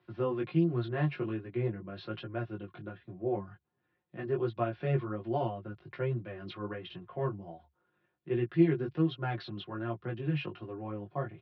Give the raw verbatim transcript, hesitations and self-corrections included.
though the king was naturally the gainer by such a method of conducting war, and it was by favour of law that the train bands were raised in Cornwall, it appeared that those maxims were now prejudicial to the royal party.